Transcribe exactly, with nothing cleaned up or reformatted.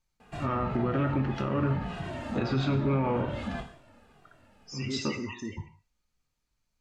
a jugar en la computadora. Esos son como... Sí, sí, sí.